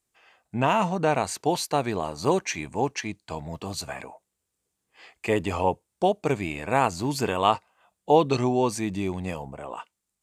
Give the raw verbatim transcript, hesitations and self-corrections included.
náhoda raz postavila z očí v oči tomuto zveru. Keď ho poprvý raz uzrela, od hrôzy div neumrela.